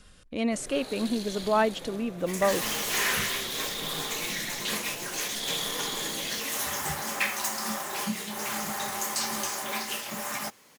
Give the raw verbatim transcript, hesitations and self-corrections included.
In escaping, he was obliged to leave them both.